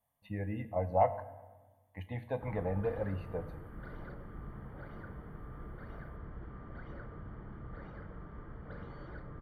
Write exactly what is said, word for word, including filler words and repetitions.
Thierry Alsac gestifteten Gelände errichtet.